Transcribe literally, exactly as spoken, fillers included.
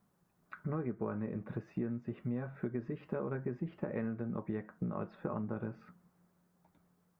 Neugeborene interessieren sich mehr für Gesichter oder gesichterähnelnden Objekten als für anderes.